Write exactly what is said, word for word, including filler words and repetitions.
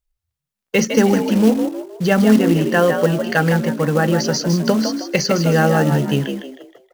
Este último, ya muy debilitado políticamente por varios asuntos, es obligado a dimitir.